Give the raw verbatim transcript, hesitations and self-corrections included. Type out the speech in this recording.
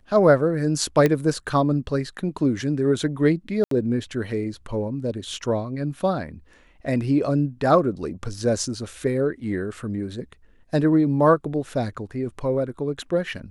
However, in spite of this commonplace conclusion, there is a great deal in Mister Hay's poem that is strong and fine, and he undoubtedly possesses a fair ear for music and a remarkable faculty of poetical expression.